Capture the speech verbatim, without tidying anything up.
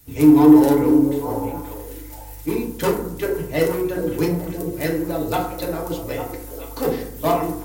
King on our old farm. He tugged and held and winked and held, I laughed and I was back. Cush, sorry.